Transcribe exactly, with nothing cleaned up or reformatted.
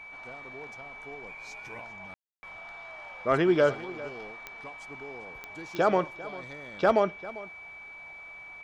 Down towards half forward. Strong. Right, here we go. Drops the ball. Come on. Come on. Come on. Come on.